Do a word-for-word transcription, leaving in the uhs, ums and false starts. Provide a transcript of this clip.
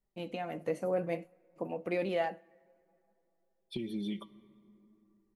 definitivamente se vuelven como prioridad. Sí, sí, sí.